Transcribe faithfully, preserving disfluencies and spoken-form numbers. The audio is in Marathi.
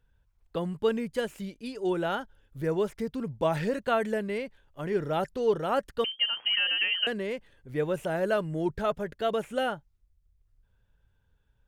कंपनीच्या सी ई ओ ला व्यवस्थेतून बाहेर काढल्याने आणि रातोरात कमी पगार दिल्याने व्यवसायाला मोठा फटका बसला.